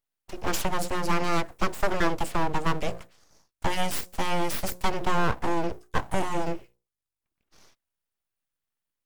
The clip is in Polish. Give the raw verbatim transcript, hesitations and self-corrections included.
Nasze rozwiązania jak platforma antyfałdowa Byk. To jest system do